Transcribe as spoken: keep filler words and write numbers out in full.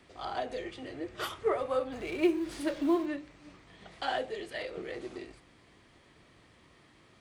Others, probably some of others I already missed.